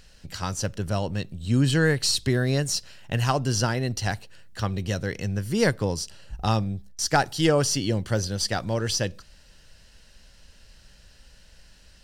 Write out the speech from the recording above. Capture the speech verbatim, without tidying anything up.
concept development, user experience, and how design and tech come together in the vehicles. Um, Scott Keogh, C E O and president of Scott Motors, said,